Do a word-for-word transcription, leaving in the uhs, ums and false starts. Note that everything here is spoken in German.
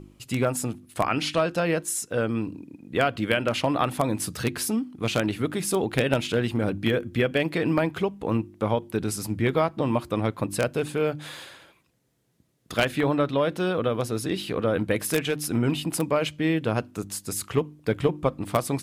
die ganzen Veranstalter jetzt, ähm, ja, die werden da schon anfangen zu tricksen. Wahrscheinlich wirklich so, okay, dann stelle ich mir halt Bier, Bierbänke in meinen Club und behaupte, das ist ein Biergarten und mache dann halt Konzerte für dreihundert, vierhundert Leute oder was weiß ich. Oder im Backstage jetzt in München zum Beispiel, da hat das, das Club, der Club hat ein Fassungs